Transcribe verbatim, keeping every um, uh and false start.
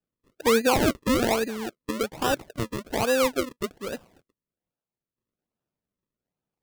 There is always similarity in the types of equatorialism exist.